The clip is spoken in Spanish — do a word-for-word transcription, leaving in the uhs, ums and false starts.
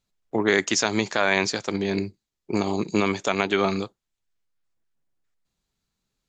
porque quizás mis cadencias también no, no me están ayudando.